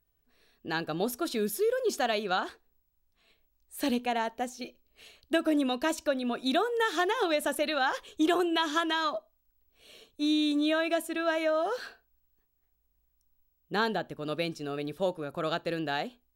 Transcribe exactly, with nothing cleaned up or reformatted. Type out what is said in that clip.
なんかもう少し薄色にしたらいいわ。それから私、どこにもかしこにもいろんな花を植えさせるわ。いろんな花を。いい匂いがするわよ。なんだってこのベンチの上にフォークが転がってるんだい？